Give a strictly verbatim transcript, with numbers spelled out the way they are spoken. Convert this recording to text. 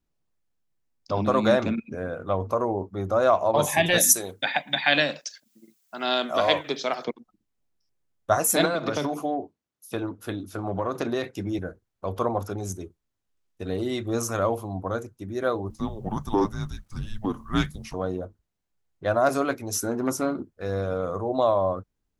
لو طاروا يعني جامد، كان آه، لو طاروا بيضيع اه او بس بحالات، تحس. بح... بحالات. انا اه بحب بصراحه تورو. بحس ان انا جنب الدفاع. بشوفه في الم- في ال- في المباريات اللي هي الكبيره. لو طاروا مارتينيز دي تلاقيه بيظهر قوي في المباريات الكبيره، وتلاقيه المباريات العاديه دي تلاقيه راكن شويه. يعني عايز اقول لك ان السنه دي مثلا آه، روما